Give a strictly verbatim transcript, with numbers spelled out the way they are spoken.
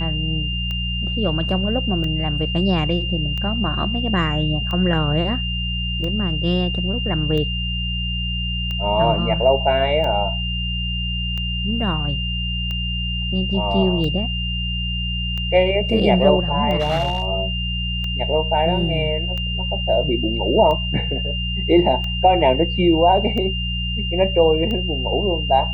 Thí dụ mà trong cái lúc mà mình làm việc ở nhà đi thì mình có mở mấy cái bài nhạc không lời á để mà nghe trong lúc làm việc. Ờ, Ờ, nhạc lâu tai á hả? đúng rồi, nghe chiêu chiêu Ờ, gì đó, cái chứ cái nhạc lâu intro là không tai đó, làm. nhạc lâu tai đó Ừ. nghe nó nó có sợ bị buồn ngủ không? Ý là coi nào nó chill quá cái cái nó trôi cái nó buồn ngủ luôn ta.